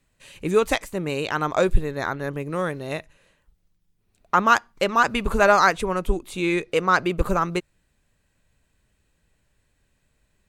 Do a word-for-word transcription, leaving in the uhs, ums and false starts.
If you're texting me and I'm opening it and I'm ignoring it, I might. It might be because I don't actually want to talk to you. It might be because I'm busy.